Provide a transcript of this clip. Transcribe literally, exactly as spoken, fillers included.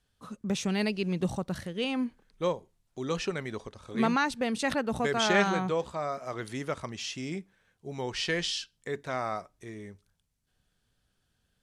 בשונה נגיד מדוחות אחרים. לא, הוא לא שונה מדוחות אחרים. ממש בהמשך לדוחות ה... בהמשך לדוח הרביעי והחמישי, הוא מאושש את